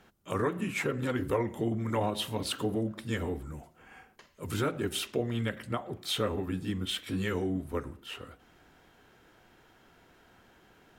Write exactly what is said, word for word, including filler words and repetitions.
Rodiče měli velkou mnohasvazkovou knihovnu. V řadě vzpomínek na otce ho vidím s knihou v ruce.